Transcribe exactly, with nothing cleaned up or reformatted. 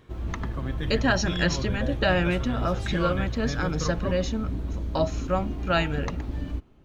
It has an estimated diameter of kilometers and a separation of from primary.